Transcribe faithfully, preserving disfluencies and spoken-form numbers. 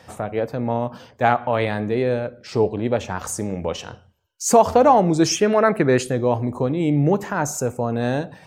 موفقیت ما در آینده شغلی و شخصیمون باشن. ساختار آموزشی ما هم که بهش نگاه میکنیم متاسفانه